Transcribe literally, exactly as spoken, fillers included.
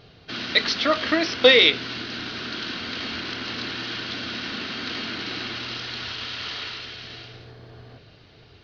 Extra crispy!